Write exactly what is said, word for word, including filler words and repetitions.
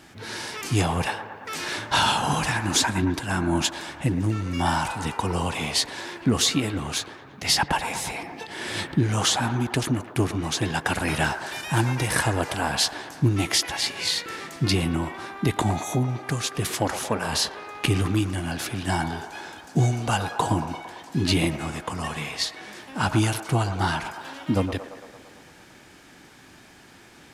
Y ahora, ahora nos adentramos en un mar de colores. Los cielos desaparecen. Los ámbitos nocturnos en la carrera han dejado atrás un éxtasis lleno de conjuntos de fórfolas que iluminan al final un balcón lleno de colores, abierto al mar, donde